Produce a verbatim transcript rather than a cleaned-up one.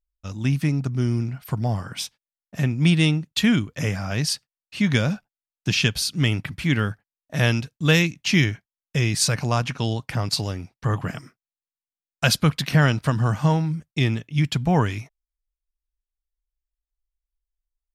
uh, leaving the moon for Mars and meeting two A Is, Hugo, the ship's main computer, and Lei Chu, a psychological counseling program. I spoke to Karen from her home in Utebori.